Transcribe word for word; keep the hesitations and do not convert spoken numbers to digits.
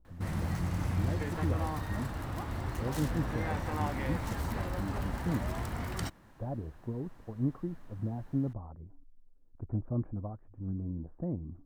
That is, growth or increase of mass in the body. The consumption of oxygen remaining the same,